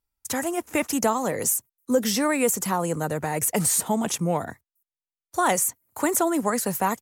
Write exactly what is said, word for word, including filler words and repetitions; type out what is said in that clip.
starting at fifty dollars. Luxurious Italian leather bags, and so much more. Plus, Quince only works with factories